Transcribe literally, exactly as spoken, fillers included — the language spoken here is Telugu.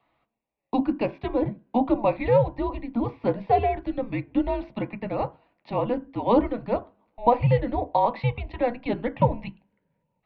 ఒక కస్టమర్ ఒక మహిళా ఉద్యోగినితో సరసాలాడుతున్న మెక్డొనాల్డ్స్ ప్రకటన చాలా దారుణంగా మహిళలను ఆక్షేపించడానికి అన్నట్లు ఉంది.